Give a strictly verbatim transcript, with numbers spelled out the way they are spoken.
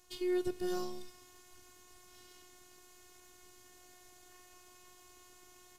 Hear the bell.